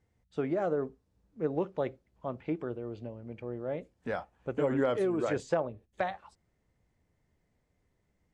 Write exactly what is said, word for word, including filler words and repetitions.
So yeah, there it looked like on paper there was no inventory, right? Yeah. But there no, was, you're absolutely it was right. just selling fast.